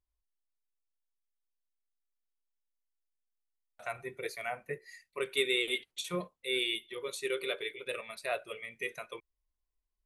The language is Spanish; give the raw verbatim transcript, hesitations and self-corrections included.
Bastante impresionante, porque de hecho eh, yo considero que las películas de romance actualmente están